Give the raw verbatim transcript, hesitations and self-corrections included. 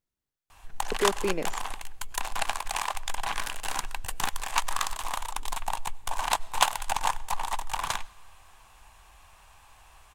¿Qué opinas?